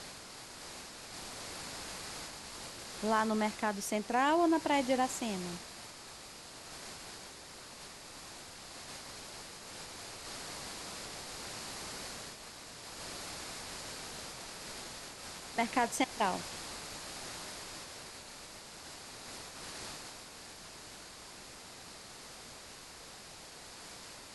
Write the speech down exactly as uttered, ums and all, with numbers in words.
Lá no Mercado Central ou na Praia de Iracema? Mercado Central.